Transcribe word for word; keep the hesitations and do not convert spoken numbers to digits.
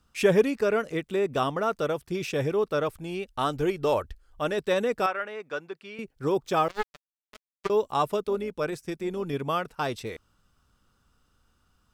શહેરીકરણ એટલે ગામડા તરફથી શહેરો તરફની આંધળી દોટ અને તેને કારણે ગંદકી, રોગચાળો, આફતોની પરિસ્થિતિનું નિર્માણ થાય છે.